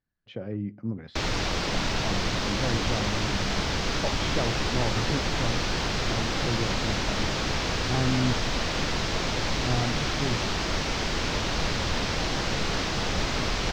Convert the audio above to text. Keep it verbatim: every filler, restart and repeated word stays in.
which I, I'm not going to say I'm very top shelf market price, and um, this is